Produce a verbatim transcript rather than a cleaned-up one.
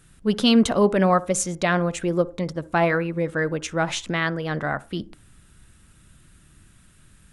We came to open orifices down which we looked into the fiery river which rushed madly under our feet.